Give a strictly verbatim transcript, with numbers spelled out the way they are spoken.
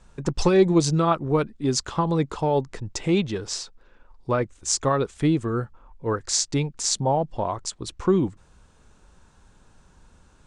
that the plague was not what is commonly called contagious, like the scarlet fever or extinct smallpox, was proved.